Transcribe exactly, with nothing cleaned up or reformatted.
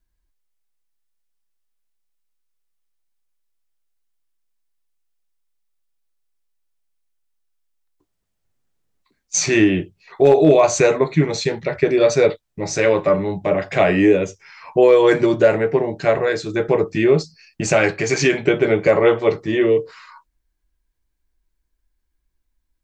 Sí, o, o hacer lo que uno siempre ha querido hacer, no sé, botarme un paracaídas o, o endeudarme por un carro de esos deportivos y saber qué se siente tener un carro deportivo.